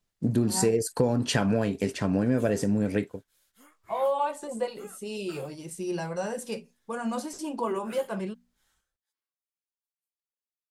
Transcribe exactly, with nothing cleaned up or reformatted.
Ah, Dulces con chamoy. El chamoy me parece muy rico. oh, ese es del... Sí, oye, sí, la verdad es que, bueno, no sé si en Colombia también